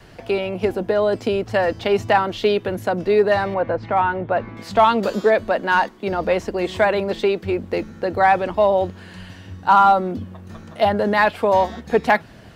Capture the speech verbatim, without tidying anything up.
His ability to chase down sheep and subdue them with a strong but strong but grip, but not, you know, basically shredding the sheep. He, the, the grab and hold, um, and the natural protect.